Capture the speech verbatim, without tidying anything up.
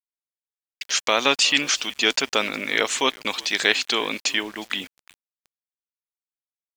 Spalatin studierte dann in Erfurt noch die Rechte und Theologie.